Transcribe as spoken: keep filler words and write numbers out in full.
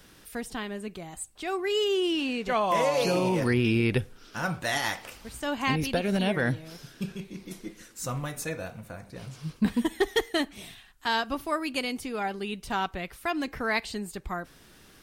First time as a guest, Joe Reed. Oh. Hey. Joe Reed. I'm back. We're so happy. And he's better to than ever. Some might say that, in fact, yes. uh, before we get into our lead topic from the corrections department,